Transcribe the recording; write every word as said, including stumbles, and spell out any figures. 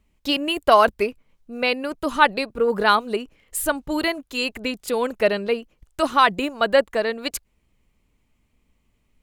ਯਕੀਨੀ ਤੌਰ 'ਤੇ, ਮੈਨੂੰ ਤੁਹਾਡੇ ਪ੍ਰੋਗਰਾਮ ਲਈ ਸੰਪੂਰਨ ਕੇਕ ਦੀ ਚੋਣ ਕਰਨ ਲਈ ਤੁਹਾਡੀ ਮਦਦ ਕਰਨ ਵਿੱਚ ਖੁਸ਼ੀ ਹੋਵੇਗੀ।